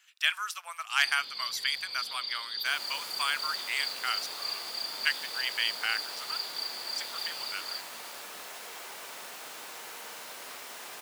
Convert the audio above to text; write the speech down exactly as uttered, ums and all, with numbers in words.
Denver's the one that I have the most faith in. That's why I'm going with that. Both Feinberg and Castro pick the Green Bay Packers. I'm not super feeling that right